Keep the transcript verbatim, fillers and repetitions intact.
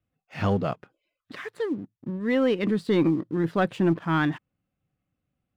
held up. That's a really interesting reflection upon